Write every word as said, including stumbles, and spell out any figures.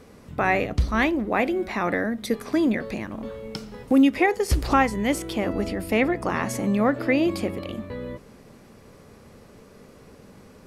by applying whitening powder to clean your panel. When you pair the supplies in this kit with your favorite glass and your creativity,